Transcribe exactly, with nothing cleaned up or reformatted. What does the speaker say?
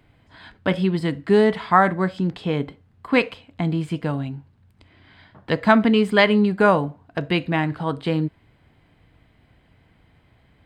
But he was a good, hard-working kid, quick and easygoing. "The company's letting you go," a big man called James